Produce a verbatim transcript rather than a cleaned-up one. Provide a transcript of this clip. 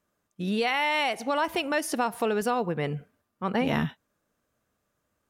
Yes. Well, I think most of our followers are women, aren't they? Yeah.